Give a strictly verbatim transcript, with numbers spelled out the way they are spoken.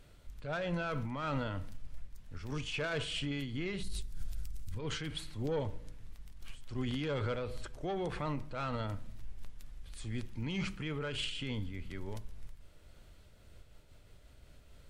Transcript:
Тайна обмана, журчащее есть волшебство в струе городского фонтана, в цветных превращениях его.